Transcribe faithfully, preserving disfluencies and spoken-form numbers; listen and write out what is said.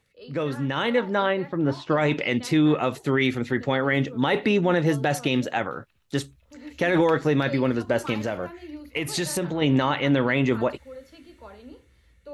goes nine of nine from the stripe and two of three from three-point range. Might be one of his best games ever. Just categorically might be one of his best games ever. It's just simply not in the range of what